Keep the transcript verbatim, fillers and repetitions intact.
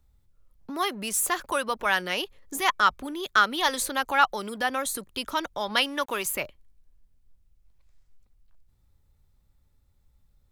মই বিশ্বাস কৰিব পৰা নাই যে আপুনি আমি আলোচনা কৰা অনুদানৰ চুক্তিখন অমান্য কৰিছে।